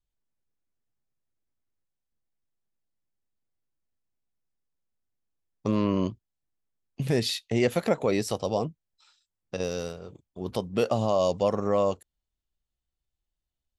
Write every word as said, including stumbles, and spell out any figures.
امم ماشي، هي فكرة كويسة طبعا. آه وتطبيقها بره